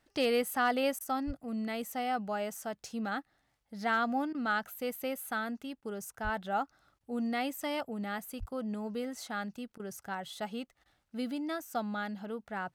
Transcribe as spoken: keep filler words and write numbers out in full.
टेरेसाले सन् उन्नाइस सय बयसट्ठीमा रामोन माग्सेसे शान्ति पुरस्कार र उन्नाइस सय उनासीको नोबेल शान्ति पुरस्कारसहित विभिन्न सम्मानहरू प्राप्त